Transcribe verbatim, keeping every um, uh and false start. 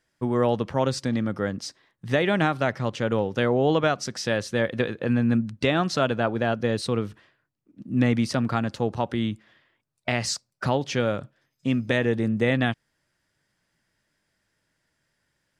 who were all the Protestant immigrants, they don't have that culture at all. They're all about success. They're, they're, and then the downside of that, without their sort of maybe some kind of tall poppy-esque culture embedded in their national